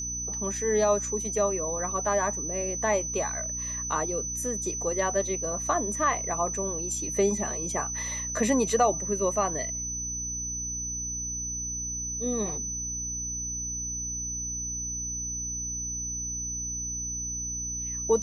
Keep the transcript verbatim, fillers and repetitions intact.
同事要出去郊游，然后大家准备带点儿啊，有自己国家的这个饭菜，然后中午一起分享一下。可是你知道我不会做饭的。嗯。我